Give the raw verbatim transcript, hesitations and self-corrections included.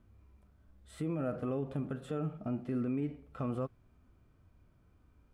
Simmer at a low temperature until the meat comes up.